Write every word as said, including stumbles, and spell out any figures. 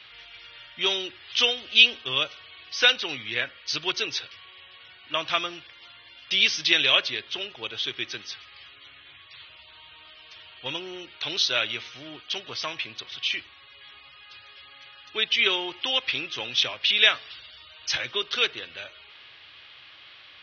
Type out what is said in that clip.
用中英俄三种语言直播政策，让他们第一时间了解中国的税费政策。我们同时啊也服务中国商品走出去，为具有多品种、小批量、采购特点的